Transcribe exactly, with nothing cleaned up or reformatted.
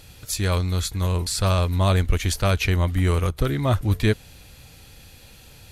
odnosno sa malim pročistačima biorotorima u tijeku